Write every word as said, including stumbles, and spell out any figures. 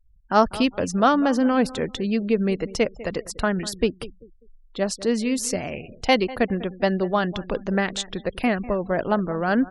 I'll keep as mum as an oyster till you give me the tip that it's time to speak. Just as you say, Teddy couldn't have been the one to put the match to the camp over at Lumber Run.